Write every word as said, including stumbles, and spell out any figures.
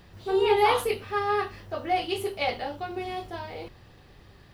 มันมีเลขสิบห้ากับเลขยี่สิบเอ็ดแล้วก็ไม่แน่ใจ